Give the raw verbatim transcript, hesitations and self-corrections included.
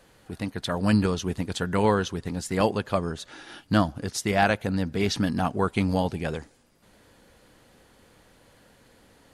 We think it's our windows, we think it's our doors, we think it's the outlet covers. No, it's the attic and the basement not working well together.